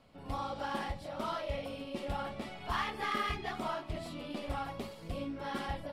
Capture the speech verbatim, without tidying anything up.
ما بچه های ایران، فرزند خاک شیران، این مرز